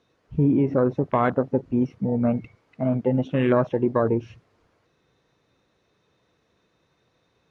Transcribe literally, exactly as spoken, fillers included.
He is also part of the Peace Movement and international law study bodies.